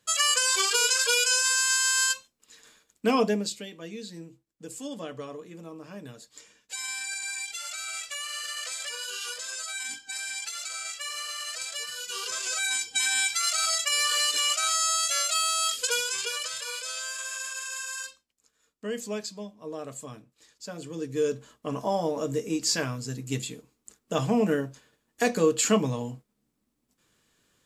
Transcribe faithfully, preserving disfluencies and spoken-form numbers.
Now I'll demonstrate by using the full vibrato even on the high notes. Very flexible, a lot of fun. Sounds really good on all of the eight sounds that it gives you. The Hohner Echo Tremolo